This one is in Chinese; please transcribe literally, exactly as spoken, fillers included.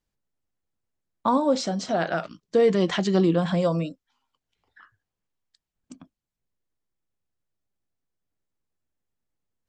哦，我想起来了，对对，他这个理论很有名。